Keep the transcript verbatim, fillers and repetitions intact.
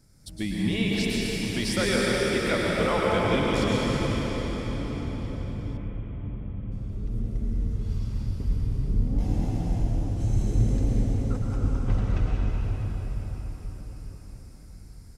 Tas bija mīksts, tas bija sajūta, it kā tu braukt ar limusīnu.